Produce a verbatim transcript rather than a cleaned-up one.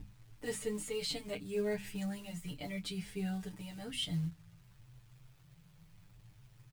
The sensation that you are feeling is the energy field of the emotion.